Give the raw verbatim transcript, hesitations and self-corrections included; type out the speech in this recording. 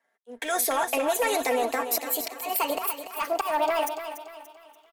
Incluso el mismo ayuntamiento solicitó de salida a la Junta de Gobierno de los